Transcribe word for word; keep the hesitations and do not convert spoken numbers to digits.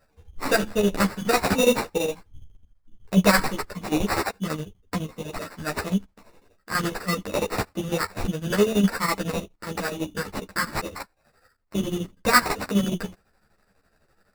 such as activities or adapted produced when anything is resin, and incorporates the reaction of ammonium carbonate and dilute nitric acid. The gas exchange